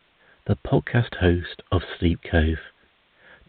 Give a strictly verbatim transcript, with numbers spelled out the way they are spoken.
the podcast host of Sleep Cove.